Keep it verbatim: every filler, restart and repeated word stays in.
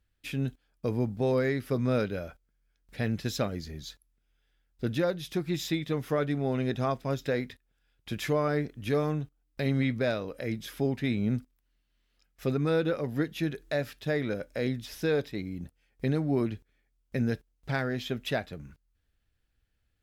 of a boy for murder, Kent Assizes. The judge took his seat on Friday morning at half past eight to try John Amy Bell, aged fourteen, for the murder of Richard F. Taylor, aged thirteen, in a wood in the parish of Chatham.